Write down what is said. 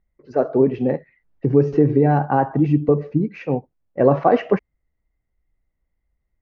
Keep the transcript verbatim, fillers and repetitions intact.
os atores, né? Se você vê a, a atriz de Pulp Fiction, ela faz